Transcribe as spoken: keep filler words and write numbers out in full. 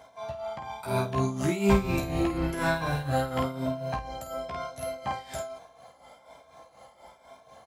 I believe you now.